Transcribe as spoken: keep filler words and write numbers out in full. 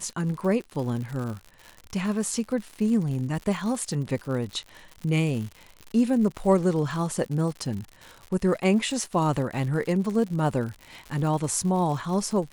It's ungrateful in her to have a secret feeling that the Helston vicarage, nay, even the poor little house at Milton, with her anxious father and her invalid mother and all the small household